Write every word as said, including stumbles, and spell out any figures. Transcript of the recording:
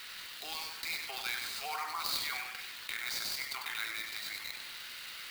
un tipo de formación que necesito que la identifique.